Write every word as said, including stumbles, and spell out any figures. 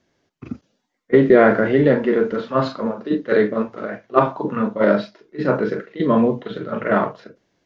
Veidi aega hiljem kirjutas Musk oma Twitteri kontole, lahkub nõukojast, lisates, et kliimamuutused on reaalsed.